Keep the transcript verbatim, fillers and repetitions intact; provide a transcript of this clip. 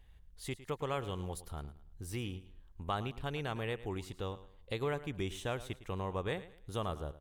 চিত্ৰকলাৰ জন্মস্থান, যি বাণী থানী নামেৰে পৰিচিত এগৰাকী বেশ্যাৰ চিত্ৰণৰ বাবে জনাজাত।